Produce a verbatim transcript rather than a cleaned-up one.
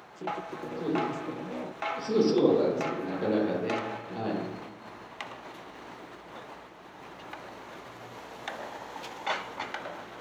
ついてくるといいんですけども、そうそうなんですよ、なかなかね。はい。